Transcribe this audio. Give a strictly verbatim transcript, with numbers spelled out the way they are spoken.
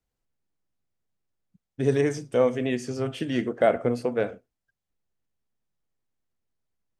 Beleza, então, Vinícius, eu te ligo, cara, quando eu souber.